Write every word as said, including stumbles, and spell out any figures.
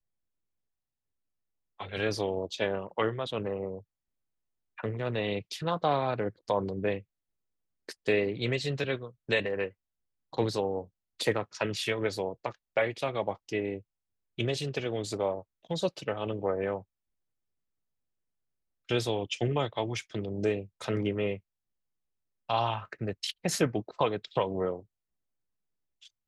아, 그래서 제가 얼마 전에 작년에 캐나다를 갔다 왔는데 그때 이매진 드래곤 네네네 거기서 제가 간 지역에서 딱 날짜가 맞게 이매진 드래곤스가 콘서트를 하는 거예요. 그래서 정말 가고 싶었는데 간 김에 아 근데 티켓을 못 구하겠더라고요.